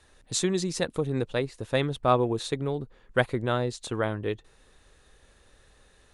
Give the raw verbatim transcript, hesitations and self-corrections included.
As soon as he set foot in the place, the famous barber was signalled, recognised, surrounded.